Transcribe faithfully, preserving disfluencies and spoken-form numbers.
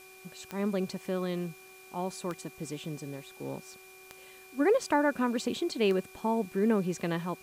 scrambling to fill in all sorts of positions in their schools. We're going to start our conversation today with Paul Bruno. He's going to help